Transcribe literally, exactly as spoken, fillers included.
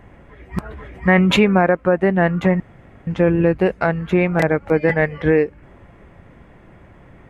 நன்றி மறப்பது நன்றென்றல்லது அன்றே மறப்பது நன்று.